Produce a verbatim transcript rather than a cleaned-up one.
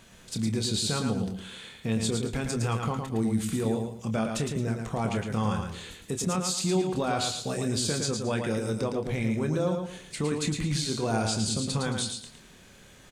to be disassembled. And so it depends on how comfortable you feel about taking that project on. It's not sealed glass in the sense of like a, a double pane window. It's really two pieces of glass, and sometimes